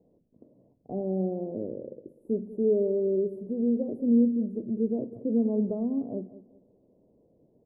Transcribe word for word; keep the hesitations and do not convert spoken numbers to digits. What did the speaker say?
Euh, c'était, euh, c'était déjà, ça nous mettait déjà très bien dans le bain. Euh,